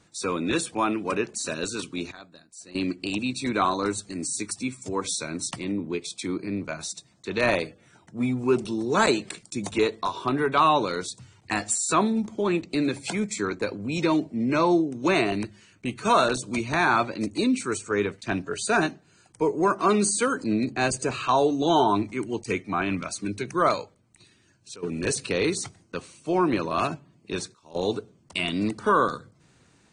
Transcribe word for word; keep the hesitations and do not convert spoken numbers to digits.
So in this one, what it says is we have that same eighty-two dollars and sixty-four cents in which to invest today. We would like to get one hundred dollars at some point in the future that we don't know when, because we have an interest rate of ten percent, but we're uncertain as to how long it will take my investment to grow. So in this case, the formula is called N P E R.